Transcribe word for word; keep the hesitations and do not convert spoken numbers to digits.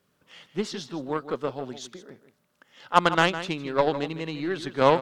This is the work of the Holy Spirit. I'm a nineteen-year-old. Many, many years ago,